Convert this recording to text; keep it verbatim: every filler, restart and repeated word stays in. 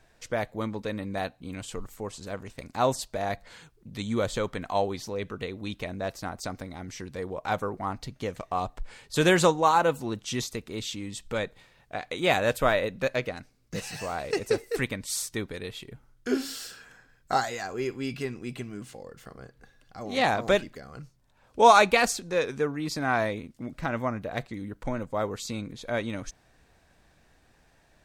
back Wimbledon, and that, you know, sort of forces everything else back. The U S Open, always Labor Day weekend. That's not something I'm sure they will ever want to give up. So there's a lot of logistic issues, but uh, yeah, that's why, it, again, this is why it's a freaking stupid issue. All right, yeah, we, we can we can move forward from it. I won't, yeah, I won't but keep going. Well, I guess the the reason I kind of wanted to echo your point of why we're seeing, uh, you know,